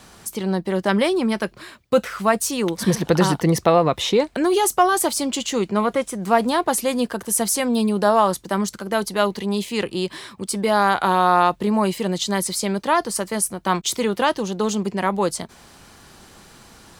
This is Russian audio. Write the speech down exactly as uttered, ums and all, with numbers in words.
Экстренное переутомление меня так подхватил. В смысле, подожди, а, ты не спала вообще? Ну, я спала совсем чуть-чуть, но вот эти два дня последних как-то совсем мне не удавалось, потому что когда у тебя утренний эфир, и у тебя а, прямой эфир начинается в семь утра, то, соответственно, там в четыре утра ты уже должен быть на работе.